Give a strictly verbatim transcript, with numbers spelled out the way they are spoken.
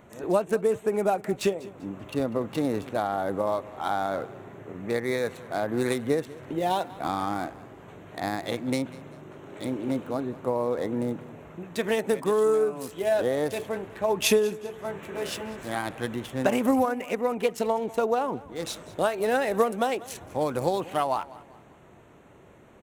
What's the best thing about Kuching? Kuching is uh, got uh, various uh, religious, yeah, uh, uh, ethnic, ethnic, what is it called, ethnic? Different ethnic groups, yeah, yes. Different cultures, different traditions. Yeah, traditions. But everyone, everyone gets along so well. Yes. Like, you know, everyone's mates. Oh, the whole Sarawak.